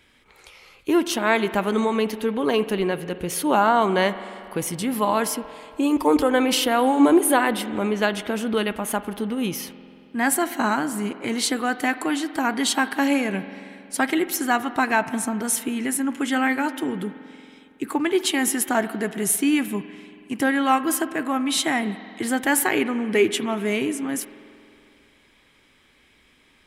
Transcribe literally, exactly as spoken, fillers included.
E o Charlie estava num momento turbulento ali na vida pessoal, né, com esse divórcio, e encontrou na Michelle uma amizade, uma amizade que ajudou ele a passar por tudo isso. Nessa fase, ele chegou até a cogitar deixar a carreira, só que ele precisava pagar a pensão das filhas e não podia largar tudo. E como ele tinha esse histórico depressivo, então ele logo se apegou a Michelle. Eles até saíram num date uma vez, mas